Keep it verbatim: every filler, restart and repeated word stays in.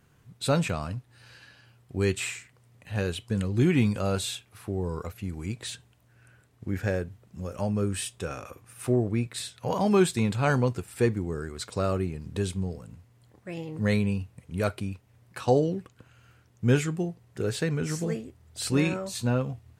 sunshine, which has been eluding us for a few weeks. We've had, what, almost uh, four weeks, almost the entire month of February was cloudy and dismal and Rain. rainy and yucky, cold, miserable. Did I say miserable? Sleet. Sleet, snow. snow.